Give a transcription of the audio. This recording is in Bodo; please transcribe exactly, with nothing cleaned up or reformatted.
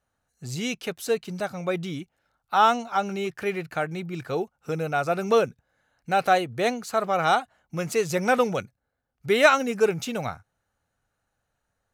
जि खेबसो खिन्थाखांबाय दि आं आंनि क्रेडिट कार्डनि बिलखौ होनो नाजादोंमोन, नाथाय बेंक सार्भारहा मोनसे जेंना दंमोन। बेयो आंनि गोरोन्थि नङा!